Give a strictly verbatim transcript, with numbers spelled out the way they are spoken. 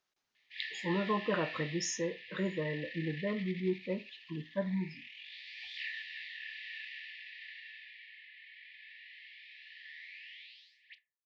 Son inventaire après décès révèle une belle bibliothèque mais pas de musique.